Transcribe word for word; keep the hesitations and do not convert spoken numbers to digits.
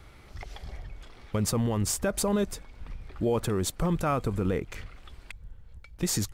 When someone steps on it, water is pumped out of the lake. This is